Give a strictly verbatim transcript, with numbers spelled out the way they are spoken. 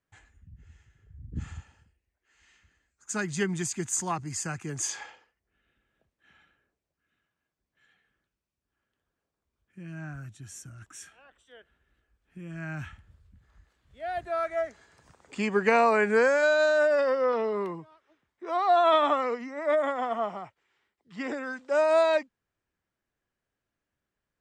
Looks like Jim just gets sloppy seconds. Yeah, that just sucks. Action. Yeah. Yeah, doggy. Keep her going. Oh, oh yeah. Get her done.